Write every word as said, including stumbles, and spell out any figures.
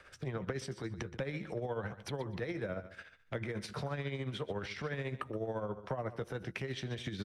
you know, basically debate or throw data against claims or shrink or product authentication issues,